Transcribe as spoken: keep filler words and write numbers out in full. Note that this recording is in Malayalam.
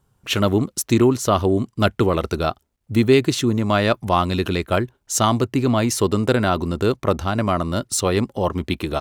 ക്ഷണവും സ്ഥിരോത്സാഹവും നട്ടുവളർത്തുക, വിവേകശൂന്യമായ വാങ്ങലുകളേക്കാൾ സാമ്പത്തികമായി സ്വതന്ത്രനാകുന്നത് പ്രധാനമാണെന്ന് സ്വയം ഓർമ്മിപ്പിക്കുക.